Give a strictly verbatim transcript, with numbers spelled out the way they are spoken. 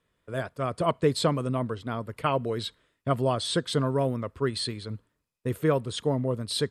that. Uh, to update some of the numbers now, the Cowboys have lost six in a row in the preseason. They failed to score more than six